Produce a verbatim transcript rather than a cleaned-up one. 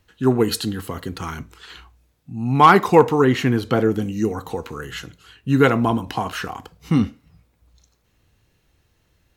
you're wasting your fucking time. My corporation is better than your corporation. You got a mom and pop shop. Hmm.